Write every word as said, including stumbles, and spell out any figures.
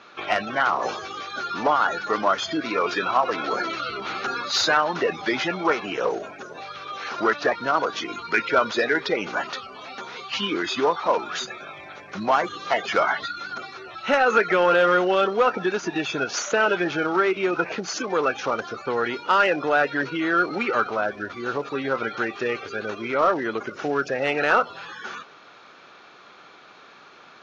And now, live from our studios in Hollywood, Sound and Vision Radio, where technology becomes entertainment. Here's your host, Mike Etchart. How's it going, everyone? Welcome to this edition of Sound and Vision Radio, the Consumer Electronics Authority. I am glad you're here. We are glad you're here. Hopefully you're having a great day, because I know we are. We are looking forward to hanging out.